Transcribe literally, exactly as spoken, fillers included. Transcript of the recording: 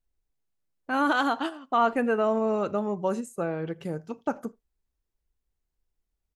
아, 아, 근데 너무, 너무 멋있어요. 이렇게 뚝딱뚝.